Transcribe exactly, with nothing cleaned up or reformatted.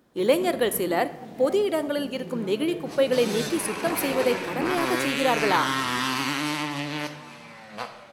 இளைஞர்கள் சிலர் பொது இடங்களில் இருக்கும் நெகிழி குப்பைகளை நீக்கி சுத்தம் செய்வதை கடமையாக செய்கிறார்களா?